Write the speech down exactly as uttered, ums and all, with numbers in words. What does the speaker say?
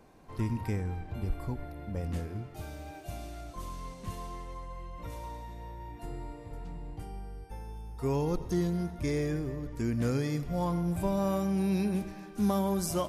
tiếng kêu điệp khúc bè nữ. Có tiếng kêu từ nơi hoang vắng, mau dõi